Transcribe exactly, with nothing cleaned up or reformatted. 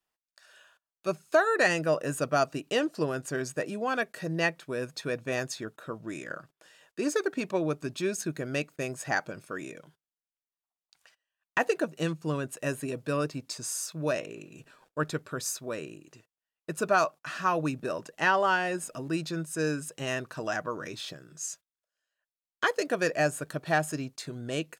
The third angle is about the influencers that you want to connect with to advance your career. These are the people with the juice who can make things happen for you. I think of influence as the ability to sway or to persuade. It's about how we build allies, allegiances, and collaborations. I think of it as the capacity to make